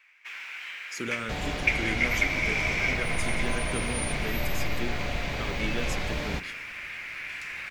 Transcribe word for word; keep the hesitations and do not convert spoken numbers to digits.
Cela implique que l'énergie peut être convertie directement en électricité par diverses technologies.